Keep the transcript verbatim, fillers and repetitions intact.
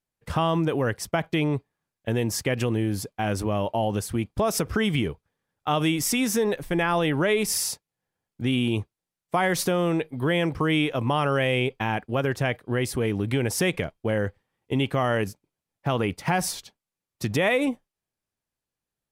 come that we're expecting, and then schedule news as well all this week, plus a preview of the season finale race, the Firestone Grand Prix of Monterey at WeatherTech Raceway Laguna Seca, where IndyCar has held a test today.